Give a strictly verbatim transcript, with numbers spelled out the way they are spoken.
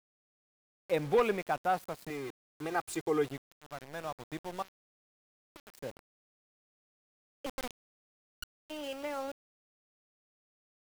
εμπόλεμη κατάσταση με ένα ψυχολογικό βαρημένο αποτύπωμα. Δεν ξέρω. Είναι ο